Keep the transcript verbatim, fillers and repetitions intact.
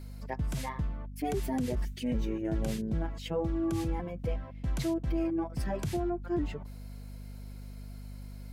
だがせんさんびゃくきゅうじゅうよねんには将軍を辞めて朝廷の最高の官職